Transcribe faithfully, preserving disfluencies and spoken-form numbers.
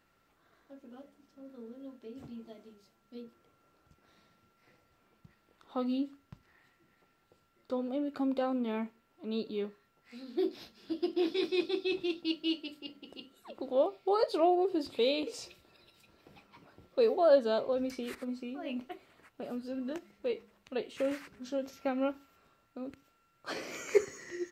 I forgot to tell the little baby that he's fake. Huggy, don't make me come down there and eat you. What? What's wrong with his face? Wait, what is that? Let me see. Let me see. Like, wait, I'm zooming in. Wait, right, show, show it to the camera. Oh.